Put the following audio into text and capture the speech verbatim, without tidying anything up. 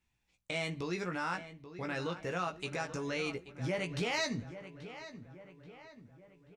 And believe it or not, when I looked it up, it got delayed yet again. Yet again. Yet again. Yet again.